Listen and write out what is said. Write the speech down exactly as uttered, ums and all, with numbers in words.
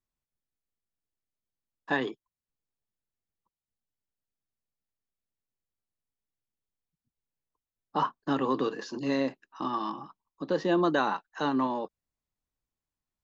はい。あ、なるほどですね。あー、私はまだ、あの、